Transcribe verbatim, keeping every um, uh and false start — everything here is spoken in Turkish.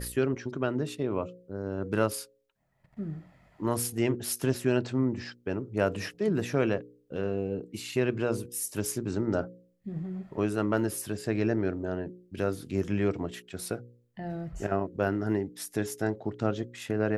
istiyorum çünkü bende şey var. Ee, biraz Hı. nasıl diyeyim, stres yönetimim düşük benim. Ya düşük değil de şöyle, e, iş yeri biraz stresli bizim de. Hı hı. O yüzden ben de strese gelemiyorum yani biraz geriliyorum açıkçası. Evet. Ya ben hani stresten kurtaracak bir şeyler